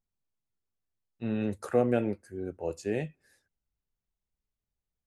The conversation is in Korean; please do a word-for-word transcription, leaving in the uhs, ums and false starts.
음 그러면 그 뭐지?